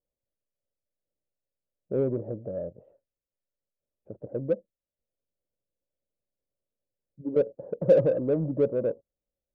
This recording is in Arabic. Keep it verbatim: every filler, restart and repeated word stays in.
هي دي الحدة يا باشا. شفت الحدة؟ دي بقى. اللهم دي جت ورا.